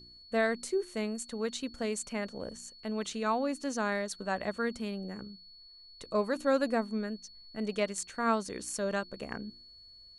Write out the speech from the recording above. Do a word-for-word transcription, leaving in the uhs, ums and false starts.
There are two things to which he plays Tantalus, and which he always desires without ever attaining them: to overthrow the government, and to get his trousers sewed up again.